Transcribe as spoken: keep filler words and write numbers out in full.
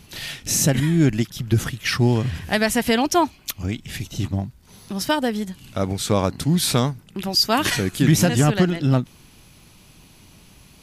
Salut l'équipe de Freak Show. Ah bah ça fait longtemps. Oui, effectivement. Bonsoir David. Ah bonsoir à tous. Hein. Bonsoir. Lui ça devient un peu...